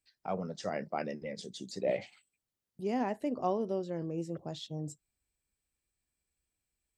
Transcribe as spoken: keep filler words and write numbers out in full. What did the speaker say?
I want to try and find an answer to today. Yeah, I think all of those are amazing questions.